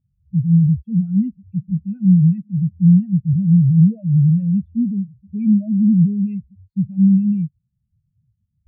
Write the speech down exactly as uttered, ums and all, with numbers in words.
Bisogna ritrovarli e porterà una diretta testimonianza proprio dei luoghi che lei ha vissuto, quei luoghi dove si fanno le leggi.